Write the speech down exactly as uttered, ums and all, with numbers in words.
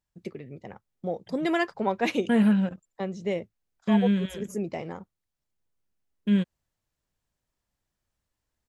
ってくれるみたいな、もうとんでもなく細かい感じで、顔もブツブツみたいな。うん